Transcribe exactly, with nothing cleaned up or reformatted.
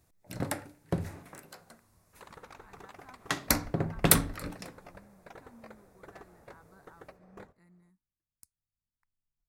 Aɖaka vovovo le xɔme. Kaɖi nogo la le abe avumi ene.